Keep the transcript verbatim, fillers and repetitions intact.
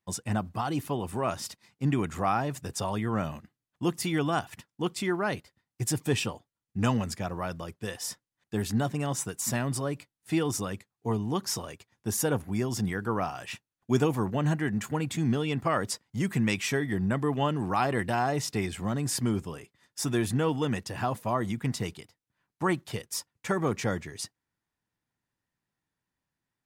and a body full of rust into a drive that's all your own. Look to your left. Look to your right. It's official. No one's got a ride like this. There's nothing else that sounds like, feels like, or looks like the set of wheels in your garage. With over one hundred twenty-two million parts, you can make sure your number one ride or die stays running smoothly. So there's no limit to how far you can take it. Brake kits, turbochargers.